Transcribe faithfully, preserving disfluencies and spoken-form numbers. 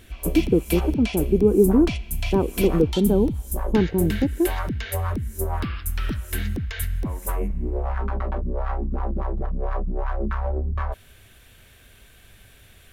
tích cực với các phong trào thi đua yêu nước, tạo động lực phấn đấu, hoàn thành xuất sắc.